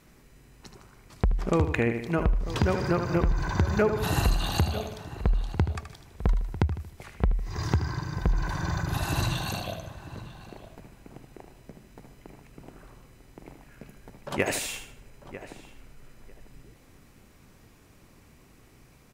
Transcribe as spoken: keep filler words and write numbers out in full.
Okay, no, no, no, no, no. Yes, yes.